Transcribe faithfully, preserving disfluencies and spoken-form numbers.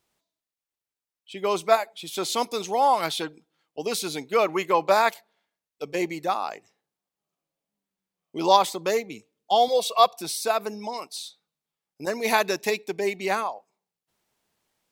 She goes back. She says, something's wrong. I said, well, this isn't good. We go back. The baby died. We lost the baby almost up to seven months. And then we had to take the baby out.